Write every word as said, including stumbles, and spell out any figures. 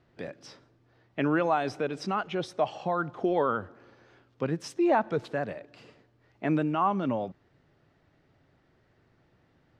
bit and realize that it's not just the hardcore, but it's the apathetic and the nominal.